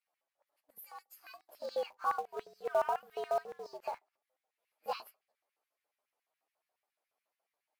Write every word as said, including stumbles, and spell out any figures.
The twenty of you will need that